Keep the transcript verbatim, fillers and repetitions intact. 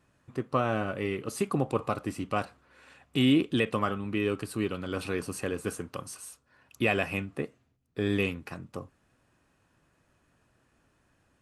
Pa- eh, o sí, como por participar. Y le tomaron un video que subieron a las redes sociales desde entonces. Y a la gente le encantó.